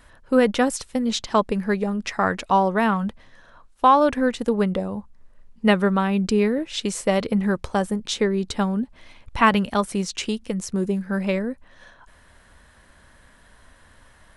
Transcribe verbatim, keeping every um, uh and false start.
who had just finished helping her young charge all round, followed her to the window. "Never mind, dear," she said in her pleasant, cheery tone, patting Elsie's cheek and smoothing her hair.